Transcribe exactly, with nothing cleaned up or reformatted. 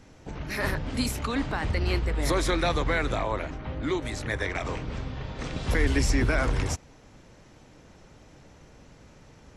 Disculpa, Teniente Baird. Soy soldado Baird ahora. Loomis me degradó. Felicidades.